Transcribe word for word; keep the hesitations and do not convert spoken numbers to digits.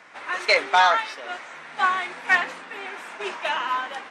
It's getting embarrassing.